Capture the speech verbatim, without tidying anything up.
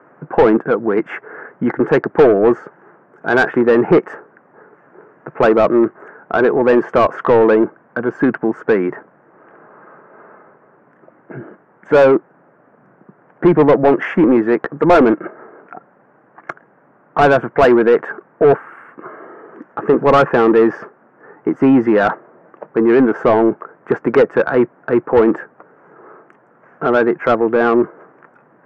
the point at which you can take a pause and actually then hit the play button, and it will then start scrolling at a suitable speed. So people that want sheet music at the moment either have to play with it, or I think what I found is it's easier when you're in the song just to get to a, a point and let it travel down